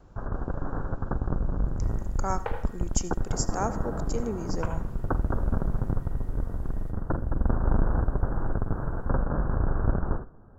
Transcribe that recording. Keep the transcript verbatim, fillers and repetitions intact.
как подключить приставку к телевизору.